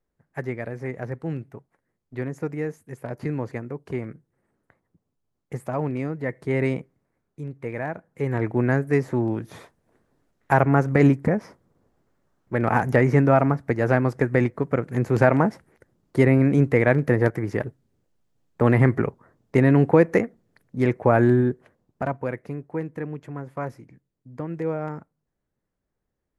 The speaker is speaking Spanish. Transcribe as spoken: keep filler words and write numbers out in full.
a llegar a ese, a ese punto. Yo en estos días estaba chismoseando que Estados Unidos ya quiere integrar en algunas de sus armas bélicas, bueno, ah, ya diciendo armas, pues ya sabemos que es bélico, pero en sus armas quieren integrar inteligencia artificial. Te doy un ejemplo, tienen un cohete y el cual, para poder que encuentre mucho más fácil dónde va